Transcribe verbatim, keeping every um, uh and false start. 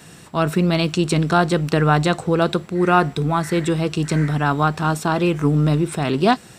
और फिर मैंने किचन का जब दरवाज़ा खोला तो पूरा धुआं से जो है किचन भरा हुआ था, सारे रूम में भी फैल गया।